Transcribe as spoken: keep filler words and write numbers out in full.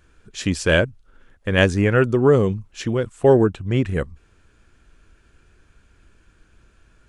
she said, and as he entered the room, she went forward to meet him.